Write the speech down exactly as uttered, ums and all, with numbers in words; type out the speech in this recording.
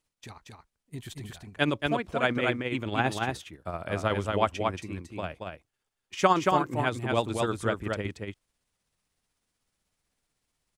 Jock, jock. Interesting, interesting. And the point, and the point that I made, I made even last, last year, uh, as uh, I was as watching, watching the team, the team play, play. Sean, Sean Thornton has the well-deserved reputation.